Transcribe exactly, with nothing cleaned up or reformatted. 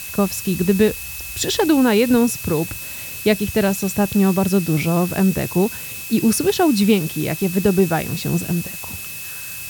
Kowski, gdyby przyszedł na jedną z prób, jakich teraz ostatnio bardzo dużo w em deku, i usłyszał dźwięki, jakie wydobywają się z em deku?